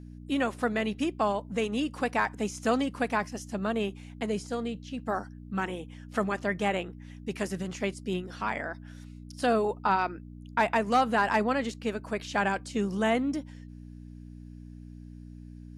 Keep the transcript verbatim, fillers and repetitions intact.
you know, for many people, they need quick, ac- they still need quick access to money, and they still need cheaper money from what they're getting because of interest rates being higher. So um, I, I love that. I want to just give a quick shout out to Lend